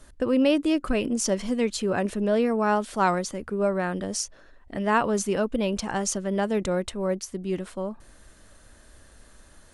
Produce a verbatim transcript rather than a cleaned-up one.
But we made the acquaintance of hitherto unfamiliar wild flowers that grew around us, and that was the opening to us of another door towards the beautiful.